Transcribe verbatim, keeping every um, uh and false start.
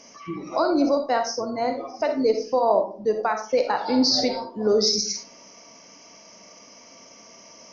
Au niveau personnel, faites l'effort de passer à une suite Logis.